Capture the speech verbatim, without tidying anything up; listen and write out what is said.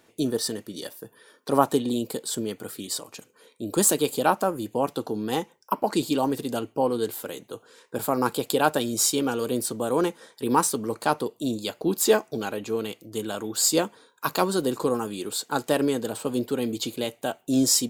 in versione P D F. Trovate il link sui miei profili social. In questa chiacchierata vi porto con me a pochi chilometri dal polo del freddo per fare una chiacchierata insieme a Lorenzo Barone, rimasto bloccato in Yakutsk, una regione della Russia, a causa del coronavirus, al termine della sua avventura in bicicletta in Siberia.